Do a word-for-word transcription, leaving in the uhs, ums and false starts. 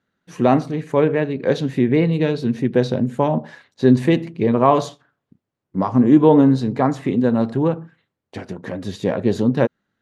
pflanzlich, vollwertig, essen viel weniger, sind viel besser in Form, sind fit, gehen raus, machen Übungen, sind ganz viel in der Natur. Ja, du könntest ja Gesundheit